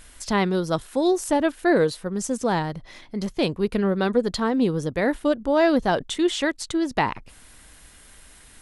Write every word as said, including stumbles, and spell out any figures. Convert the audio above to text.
This time it was a full set of furs for Missus Ladd, and to think we can remember the time he was a barefoot boy without two shirts to his back.